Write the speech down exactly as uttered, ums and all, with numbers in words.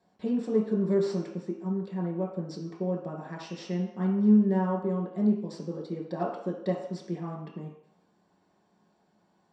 Painfully conversant with the uncanny weapons employed by the Hashashin, I knew now beyond any possibility of doubt that death was behind me.